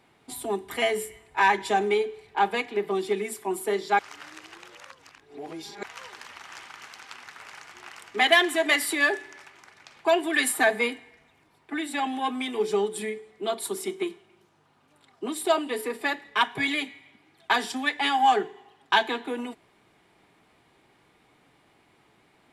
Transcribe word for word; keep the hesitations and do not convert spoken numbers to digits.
soixante-treize à Adjamé avec l'évangéliste français Jacques Maurice. Mesdames et messieurs, comme vous le savez, plusieurs mots minent aujourd'hui notre société. Nous sommes de ce fait appelés à jouer un rôle à quelques nouveaux.